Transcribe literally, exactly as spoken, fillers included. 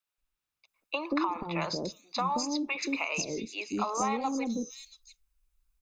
In contrast, John's briefcase is a line of